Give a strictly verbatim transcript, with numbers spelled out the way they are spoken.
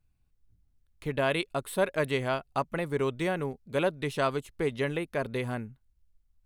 ਖਿਡਾਰੀ ਅਕਸਰ ਅਜਿਹਾ ਆਪਣੇ ਵਿਰੋਧੀਆਂ ਨੂੰ ਗ਼ਲਤ ਦਿਸ਼ਾ ਵਿੱਚ ਭੇਜਣ ਲਈ ਕਰਦੇ ਹਨ।